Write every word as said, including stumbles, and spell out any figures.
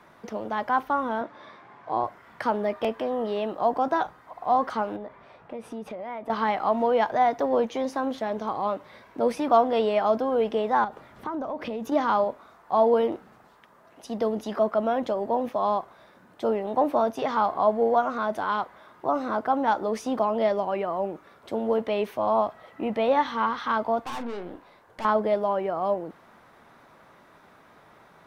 同大家分享我勤力嘅經驗。我覺得我勤力嘅事情咧，就係我每日咧都會專心上堂，老師講嘅嘢我都會記得。返到屋企之後，我會自動自覺咁樣做功課。做完功課之後，我會溫下習，溫下今日老師講嘅內容，仲會備課，預備一下下個單元教嘅內容。